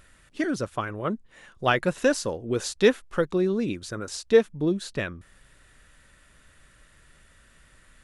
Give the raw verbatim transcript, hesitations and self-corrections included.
Here's a fine one. Like a thistle with stiff prickly leaves and a stiff blue stem.